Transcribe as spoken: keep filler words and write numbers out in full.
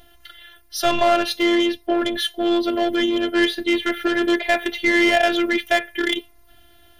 Some monasteries, boarding schools, and older universities refer to their cafeteria as a refectory.